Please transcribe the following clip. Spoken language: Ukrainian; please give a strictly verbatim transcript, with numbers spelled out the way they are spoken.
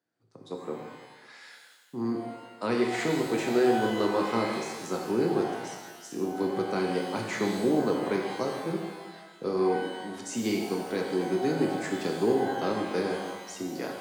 Там, зокрема. А якщо ми починаємо намагатись заглибитись в питання, а чому, наприклад, в цієї конкретної людини відчуття дому там, де сім'я?